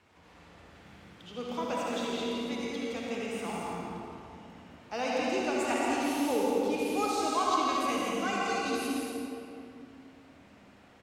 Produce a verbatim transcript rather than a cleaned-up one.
Je reprends parce que j'ai trouvé des trucs intéressants. Alors il te dit comme ça qu'il faut, qu'il faut se rendre chez le médecin.